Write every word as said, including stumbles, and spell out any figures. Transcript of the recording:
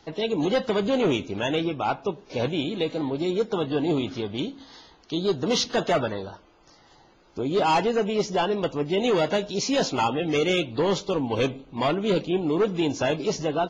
कहते हैं कि मुझे तवज्जो नहीं हुई थी, मैंने ये बात तो कह दी लेकिन मुझे ये तवज्जो नहीं हुई थी अभी कि ये दमिश्क का क्या बनेगा। तो ये आजिज अभी इस जाने में मतवज्जे नहीं हुआ था कि इसी असना में मेरे एक दोस्त और मुहिब मौलवी हकीम नूरुद्दीन साहब इस जगह